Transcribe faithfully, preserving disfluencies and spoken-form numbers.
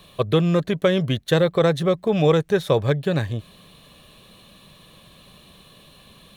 ପଦୋନ୍ନତି ପାଇଁ ବିଚାର କରାଯିବାକୁ ମୋର ଏତେ ସୌଭାଗ୍ୟ ନାହିଁ।